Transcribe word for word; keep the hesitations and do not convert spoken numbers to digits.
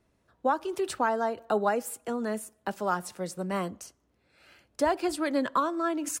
Walking Through Twilight, A Wife's Illness, A Philosopher's Lament. Doug has written an online exclusive